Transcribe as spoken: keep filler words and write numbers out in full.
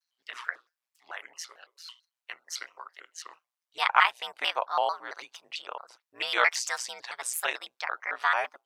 different lighting styles, and it's been working, so... Yeah, I think they've all really congealed. New York still seems to have a slightly darker vibe,